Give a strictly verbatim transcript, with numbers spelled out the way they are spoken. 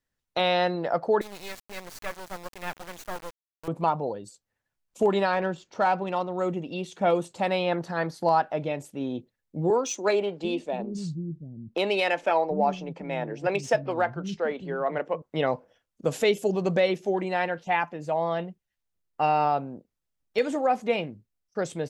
And according to E S P N, the schedules I'm looking at, we're going to start with my boys. forty-niners traveling on the road to the East Coast, ten a.m. time slot against the worst-rated defense in the N F L and the Washington Commanders. Let me set the record straight here. I'm going to put, you know, the faithful to the Bay forty-niner cap is on. Um, it was a rough game Christmas